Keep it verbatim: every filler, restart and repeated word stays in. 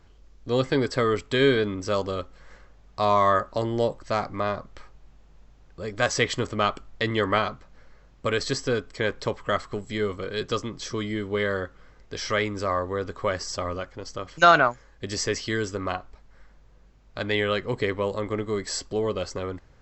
The only thing the towers do in Zelda are unlock that map, like that section of the map in your map, but it's just a kind of topographical view of it. It doesn't show you where the shrines are, where the quests are, that kind of stuff. No, no. It just says, here's the map. And then you're like, okay, well, I'm going to go explore this now. And